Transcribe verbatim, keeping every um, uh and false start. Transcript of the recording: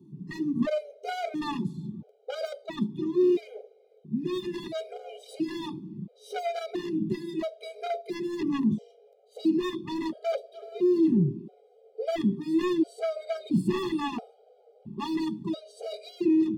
inventarnos para construir nada denuncia solamente lo que no queremos, sino para construir la esperanza organizada para conseguir